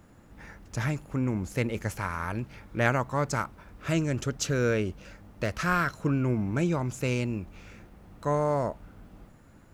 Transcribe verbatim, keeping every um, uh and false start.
จะให้คุณหนุ่มเซ็นเอกสารแล้วเราก็จะให้เงินชดเชยแต่ถ้าคุณหนุ่มไม่ยอมเซ็นก็